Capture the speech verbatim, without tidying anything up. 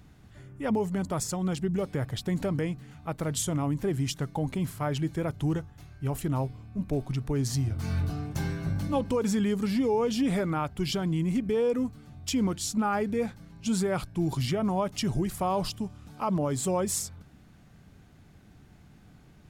E a movimentação nas bibliotecas tem também a tradicional entrevista com quem faz literatura e, ao final, um pouco de poesia. No Autores e Livros de hoje, Renato Janine Ribeiro, Timothy Snyder, José Arthur Gianotti, Rui Fausto, Amós Oz,